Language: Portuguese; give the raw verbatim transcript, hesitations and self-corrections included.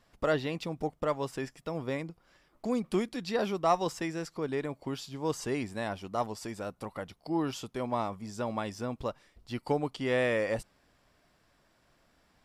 pra gente e um pouco pra vocês que estão vendo, com o intuito de ajudar vocês a escolherem o curso de vocês, né? Ajudar vocês a trocar de curso, ter uma visão mais ampla de como que é